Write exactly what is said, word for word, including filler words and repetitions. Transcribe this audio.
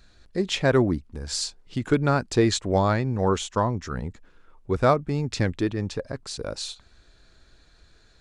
H. had a weakness. He could not taste wine nor strong drink without being tempted into excess.